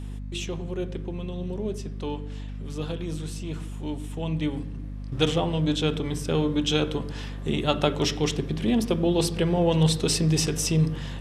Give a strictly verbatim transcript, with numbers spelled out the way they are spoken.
Якщо говорити по минулому році, то взагалі з усіх фондів державного бюджету, місцевого бюджету, а також кошти підприємства було спрямовано сто сімдесят сім